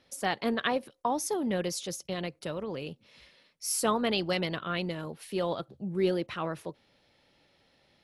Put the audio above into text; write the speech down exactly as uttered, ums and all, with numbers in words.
Set. And I've also noticed just anecdotally, so many women I know feel a really powerful